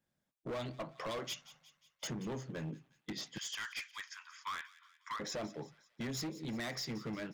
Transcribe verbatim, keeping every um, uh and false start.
One approach to movement is to search within the file. For example, using Emacs increment